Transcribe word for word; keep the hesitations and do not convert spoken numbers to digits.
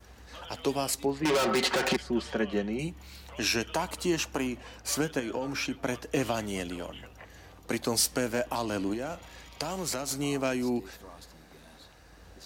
A to vás pozývam byť taký sústredený, že taktiež pri svätej omši pred evanjeliom, pri tom speve Aleluja, tam zaznievajú